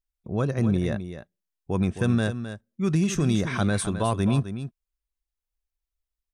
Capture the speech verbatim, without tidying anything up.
والعلمية. ومن ثم يدهشني حماس البعض منك